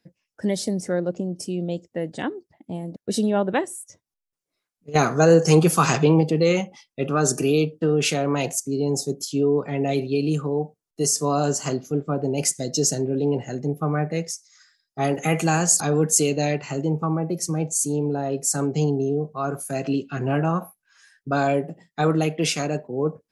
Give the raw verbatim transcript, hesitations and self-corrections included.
clinicians who are looking to make the jump, and wishing you all the best. Yeah, well, thank you for having me today. It was great to share my experience with you, and I really hope this was helpful for the next batches enrolling in health informatics. And at last, I would say that health informatics might seem like something new or fairly unheard of, but I would like to share a quote